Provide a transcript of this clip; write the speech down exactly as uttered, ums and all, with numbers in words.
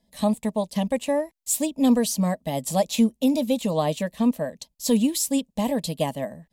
Comfortable temperature? Sleep Number smart beds let you individualize your comfort, so you sleep better together.